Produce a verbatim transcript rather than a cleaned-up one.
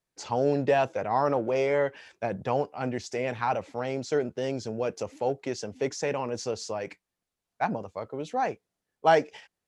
tone deaf, that aren't aware, that don't understand how to frame certain things and what to focus and fixate on. It's just like, that motherfucker was right. Like,